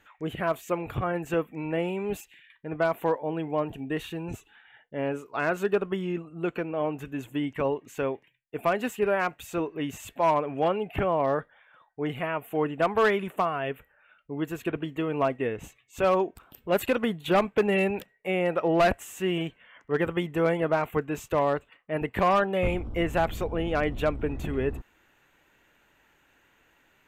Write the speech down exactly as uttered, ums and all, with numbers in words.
we have some kinds of names in the map for only one conditions, as as we're gonna be looking onto this vehicle. So if I just gonna absolutely spawn one car, we have for the number eighty-five, we're just gonna be doing like this. So let's gonna be jumping in, and let's see. We're gonna be doing about for this start, and the car name is absolutely I jump into it.